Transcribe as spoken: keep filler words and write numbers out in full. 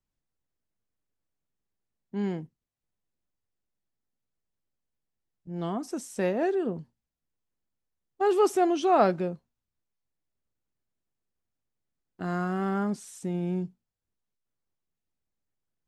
Hum. Nossa, sério? Mas você não joga? Ah, sim.